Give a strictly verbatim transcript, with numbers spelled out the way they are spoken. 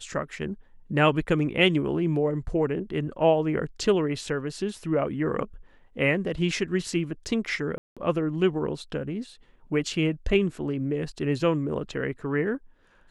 construction, now becoming annually more important in all the artillery services throughout Europe, and that he should receive a tincture of other liberal studies, which he had painfully missed in his own military career,